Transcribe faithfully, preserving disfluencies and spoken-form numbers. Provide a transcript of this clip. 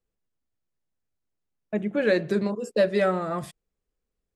Ah, du coup, j'allais te demander si tu avais un, un